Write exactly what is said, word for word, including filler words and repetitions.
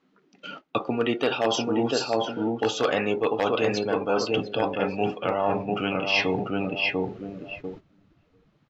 Accommodated house Accommodated house rules also enable also audience enable members audience to talk and move around during the show. During the show. During the show.